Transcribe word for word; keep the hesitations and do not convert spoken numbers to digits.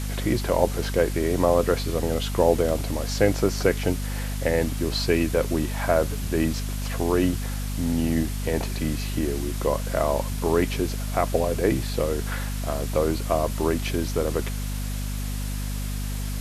Is to obfuscate the email addresses. I'm going to scroll down to my census section, and you'll see that we have these three new entities here. We've got our breaches Apple I D, so uh, those are breaches that have